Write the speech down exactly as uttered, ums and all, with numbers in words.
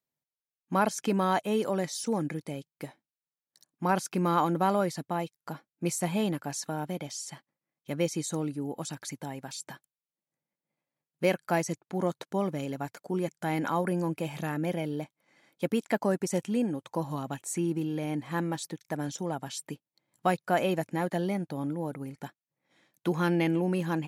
Marskimaa ei ole suonryteikkö. Marskimaa on valoisa paikka, missä heinä kasvaa vedessä ja vesi soljuu osaksi taivasta. Verkkaiset purot polveilevat kuljettaen auringonkehrää merelle ja pitkäkoipiset linnut kohoavat siivilleen hämmästyttävän sulavasti, vaikka eivät näytä lentoon luoduilta. Tuhannen lumihan